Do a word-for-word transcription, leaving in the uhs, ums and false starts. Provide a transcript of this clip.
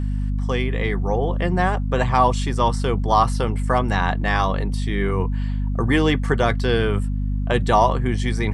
played a role in that, but how she's also blossomed from that now into a really productive adult who's using